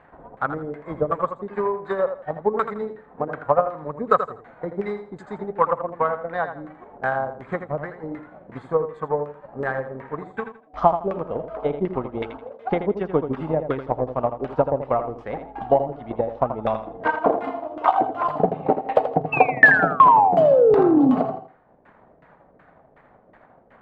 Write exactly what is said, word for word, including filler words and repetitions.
আমি এই জনগোষ্ঠীটো যে সম্পূৰ্ণখিনি মানে ভঁৰাল মজুত আছে সেইখিনি কৃষ্টিখিনি প্ৰদৰ্শন কৰাৰ কাৰণে আজি বিশেষভাৱে এই বিশ্ব উৎসৱৰ আমি আয়োজন কৰিছোঁ। হাফলঙতো একেই পৰিৱেশ শেহতীয়াকৈ দুদিনীয়াকৈ চহৰখনত উদযাপন কৰা হৈছে বনজীৱী বিদায় সন্মিলন।